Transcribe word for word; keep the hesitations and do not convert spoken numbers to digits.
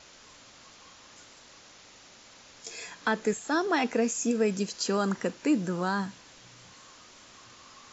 А ты самая красивая девчонка, ты два.